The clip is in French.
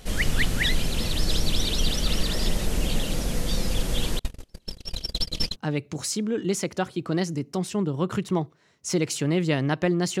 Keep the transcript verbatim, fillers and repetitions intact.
avec pour cible les secteurs qui connaissent des tensions de recrutement, sélectionnés via un appel national.